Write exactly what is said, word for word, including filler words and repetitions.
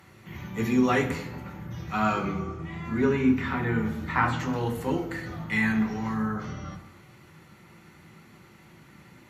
If you like um, really kind of pastoral folk and or